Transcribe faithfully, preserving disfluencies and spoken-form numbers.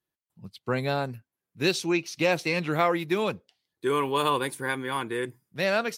Let's bring on this week's guest. Andrew, how are you doing? Doing well. Thanks for having me on, dude. Man, I'm excited.